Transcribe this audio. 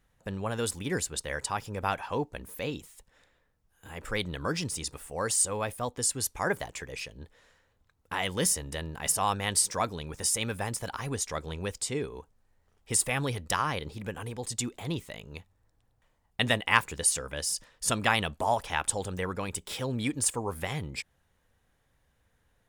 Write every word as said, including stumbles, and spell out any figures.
and one of those leaders was there talking about hope and faith. I prayed in emergencies before, so I felt this was part of that tradition. I listened, and I saw a man struggling with the same events that I was struggling with, too. His family had died, and he'd been unable to do anything. And then after the service, some guy in a ball cap told him they were going to kill mutants for revenge.